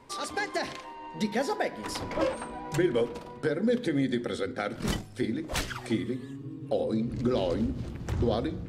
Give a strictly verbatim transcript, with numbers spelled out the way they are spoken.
Aspetta! Di casa Baggins. Bilbo, permettimi di presentarti. Fili, Kili, Oin, Gloin, Dwalin,